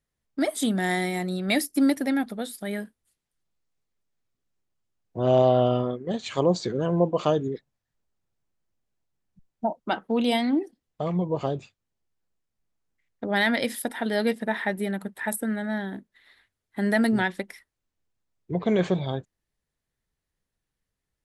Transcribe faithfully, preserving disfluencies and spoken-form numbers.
ماشي، ما يعني مية وستين متر دي ما يعتبرش صغيرة. آه ماشي خلاص، يبقى نعمل مطبخ عادي بقى. مقفول يعني. اه مطبخ عادي. طب هنعمل ايه في الفتحة اللي الراجل فتحها دي؟ انا كنت حاسة ان انا هندمج مع الفكرة. ممكن نقفلها عادي.